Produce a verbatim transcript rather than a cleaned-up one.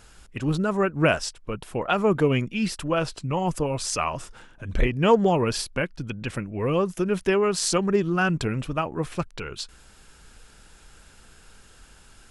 It was never at rest, but forever going east, west, north, or south, and paid no more respect to the different worlds than if they were so many lanterns without reflectors.